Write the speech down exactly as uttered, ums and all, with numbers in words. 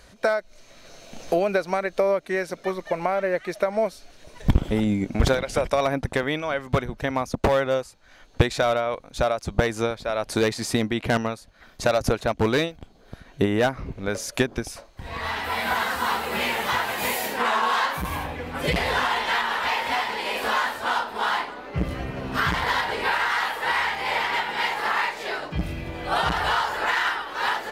Hubo un desmadre y todo aquí, se puso con madre y aquí estamos. Y muchas gracias a toda la gente que vino, everybody who came out and supported us. Big shout out, shout out to Beza, shout out to H C C and B cameras, shout out to El Champulín. Y yeah, let's get this.